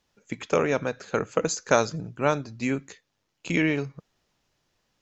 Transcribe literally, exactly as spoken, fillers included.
Victoria met her first cousin, Grand Duke Kirill